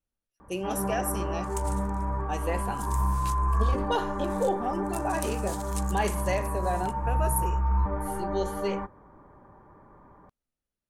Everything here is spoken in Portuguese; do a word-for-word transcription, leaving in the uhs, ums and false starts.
Tem umas que é assim, né? Mas essa não. Empurrando com a barriga. Mas essa eu garanto para você. Se você